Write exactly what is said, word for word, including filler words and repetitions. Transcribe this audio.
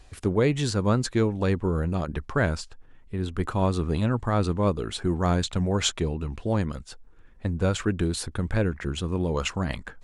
If the wages of unskilled labor are not depressed, it is because of the enterprise of others who rise to more skilled employments, and thus reduce the competitors of the lowest rank.